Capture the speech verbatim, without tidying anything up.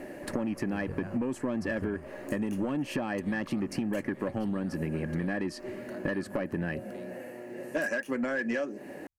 twenty tonight, but most runs ever, and then one shy of matching the team record for home runs in the game. I mean, that is that is quite the night. Yeah, heck of a night. And the other,